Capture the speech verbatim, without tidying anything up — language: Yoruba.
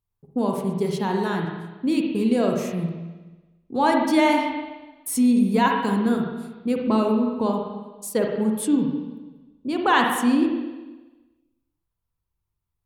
of Ìjẹ̀ṣà land ní ìpínlẹ̀ Ọ̀ṣun. Wọ́n jẹ́ ti ìyá kan náà nípa orúkọ Sẹ̀pútù. Nígbà tí